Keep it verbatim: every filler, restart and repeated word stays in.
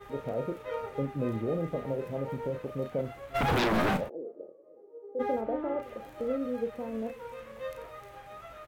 geschaltet und Millionen von amerikanischen Facebook-Nutzern. Und genau deshalb stehen die sozialen Netze